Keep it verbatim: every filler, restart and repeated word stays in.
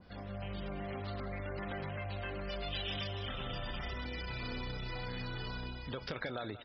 Doctor Kallali,